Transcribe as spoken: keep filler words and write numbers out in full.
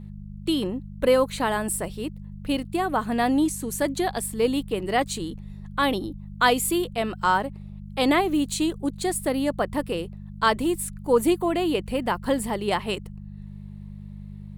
तीन प्रयोगशाळांसहित फिरत्या वाहनांनी सुसज्ज असलेली केंद्राची आणि आयसीएमआर एनआयव्हीची उच्च स्तरीय पथके आधीच कोझिकोडे येथे दाखल झाली आहेत.